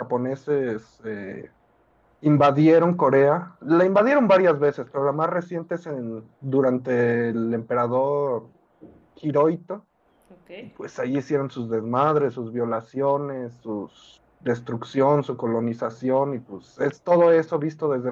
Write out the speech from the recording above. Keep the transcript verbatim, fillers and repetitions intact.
japoneses eh, invadieron Corea. La invadieron varias veces, pero la más reciente es en, durante el emperador Hirohito. Okay. Pues ahí hicieron sus desmadres, sus violaciones, su destrucción, su colonización, y pues es todo eso visto desde